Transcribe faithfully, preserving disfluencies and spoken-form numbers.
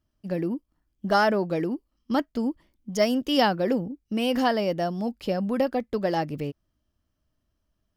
ಗಳು, ಗಾರೋಗಳು ಮತ್ತು ಜೈಂತಿಯಾಗಳು ಮೇಘಾಲಯದ ಮುಖ್ಯ ಬುಡಕಟ್ಟುಗಳಾಗಿವೆ.